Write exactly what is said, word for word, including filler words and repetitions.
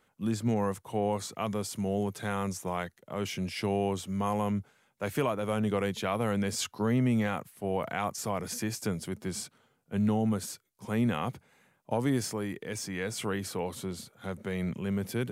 Lismore, of course, other smaller towns like Ocean Shores, Mullum, they feel like they've only got each other and they're screaming out for outside assistance with this enormous cleanup. Obviously, S E S resources have been limited.